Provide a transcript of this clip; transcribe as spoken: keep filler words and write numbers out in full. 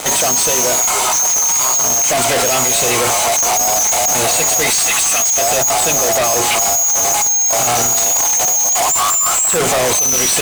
transceiver, transmitter and receiver, a six three six transmitter, single valve, and two valves on the receiver.